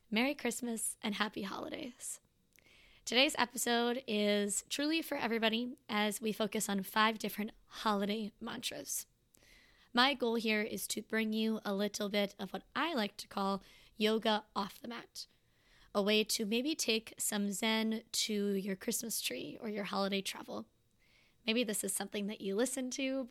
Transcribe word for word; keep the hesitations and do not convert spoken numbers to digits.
Merry Christmas and Happy Holidays. Today's episode is truly for everybody as we focus on five different holiday mantras. My goal here is to bring you a little bit of what I like to call yoga off the mat, a way to maybe take some zen to your Christmas tree or your holiday travel. Maybe this is something that you listen to